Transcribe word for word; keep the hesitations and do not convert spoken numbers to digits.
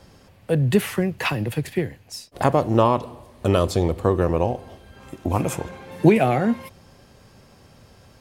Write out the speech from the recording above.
a different kind of experience. How about not announcing the program at all? Wonderful. We are